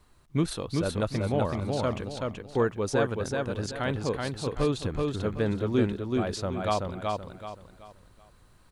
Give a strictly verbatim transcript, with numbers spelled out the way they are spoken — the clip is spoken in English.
Musso said Musso nothing said more nothing on the subject, subject, for it was for evident, it was evident that his kind host supposed him to have been deluded by some goblin. goblin.